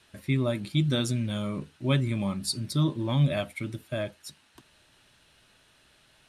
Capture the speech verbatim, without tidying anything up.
I feel like he doesn't know what he wants until long after the fact.